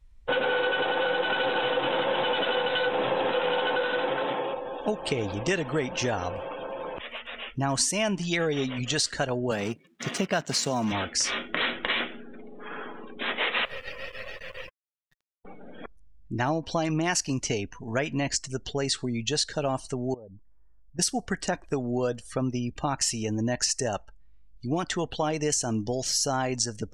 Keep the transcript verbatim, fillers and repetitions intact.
Okay, you did a great job. Now sand the area you just cut away to take out the saw marks. Now apply masking tape right next to the place where you just cut off the wood. This will protect the wood from the epoxy in the next step. You want to apply this on both sides of the